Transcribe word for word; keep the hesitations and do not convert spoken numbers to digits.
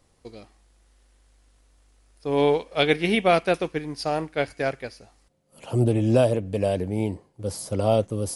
होगा। तो अगर यही बात है तो फिर इंसान का इख्तियार कैसा? अल्हम्दुलिल्लाह रब्बिल आलमीन वस्सलातु वस्सलाम